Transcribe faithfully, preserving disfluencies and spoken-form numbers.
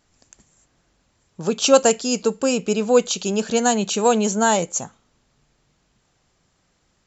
вы че такие тупые переводчики нихрена ничего не знаете